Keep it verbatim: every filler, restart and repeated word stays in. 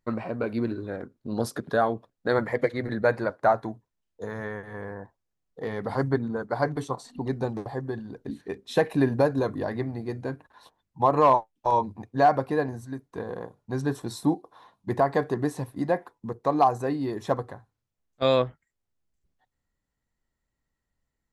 دايما بحب اجيب ال- الماسك بتاعه، دايما بحب اجيب البدله بتاعته. آه، آه، بحب ال... بحب شخصيته جدا، بحب ال... ال- شكل البدله بيعجبني جدا. مره آه، لعبه كده نزلت آه، نزلت في السوق، بتاع كده بتلبسها في ايدك بتطلع زي شبكه. اه.